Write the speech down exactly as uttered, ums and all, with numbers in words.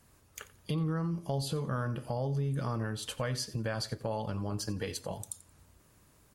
Ingram also earned All-League honors twice in basketball and once in baseball.